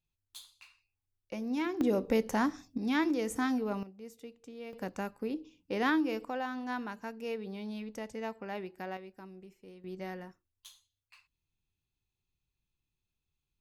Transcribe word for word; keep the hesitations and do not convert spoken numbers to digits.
Ennyanja Opeta nnyanja esangibwa mu disitulikiti y'e Katakwi era ng'ekola ng'amaka g'ebinyonyi ebitatera kulabikalabika mu bifo ebirala.